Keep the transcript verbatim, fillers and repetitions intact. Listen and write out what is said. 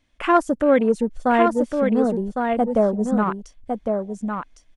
Kaos authorities replied Kaos with authorities humility replied that, with there humility that there was not. That there was not.